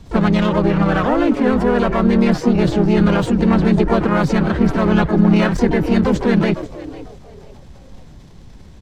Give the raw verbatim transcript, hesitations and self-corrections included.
Esta mañana el Gobierno de Aragón, la incidencia de la pandemia sigue subiendo. En las últimas veinticuatro horas se han registrado en la comunidad setecientos treinta y